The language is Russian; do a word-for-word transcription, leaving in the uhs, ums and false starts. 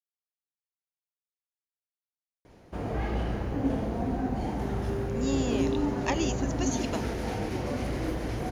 Не, Алиса, спасибо.